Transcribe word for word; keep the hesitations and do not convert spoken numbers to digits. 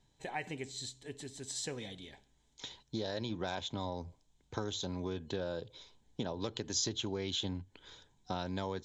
I think it's just it's it's, it's a silly idea. Yeah, any rational person would, uh, you know, look at the situation, uh, know it's